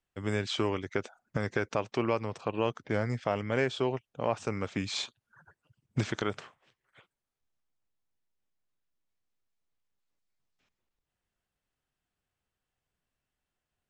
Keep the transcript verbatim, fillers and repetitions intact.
ما بين الشغل كده. يعني كانت على طول بعد ما اتخرجت، يعني فعلى ما الاقي شغل او احسن ما فيش. دي فكرته.